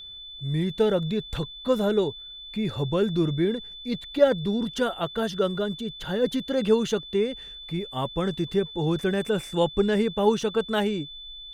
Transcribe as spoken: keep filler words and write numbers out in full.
मी तर अगदी थक्क झालो की हबल दुर्बीण इतक्या दूरच्या आकाशगंगांची छायाचित्रे घेऊ शकते की आपण तिथे पोहोचण्याचं स्वप्नही पाहू शकत नाही!